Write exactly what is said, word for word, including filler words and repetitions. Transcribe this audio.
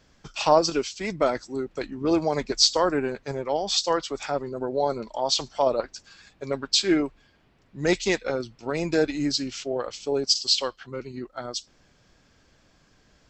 positive feedback loop that you really want to get started in, and it all starts with having, number one, an awesome product, and number two, making it as brain dead easy for affiliates to start promoting you as